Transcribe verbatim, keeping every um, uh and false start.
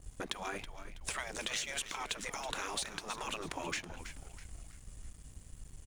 But do I throw the disused part of the old house into the modern portion?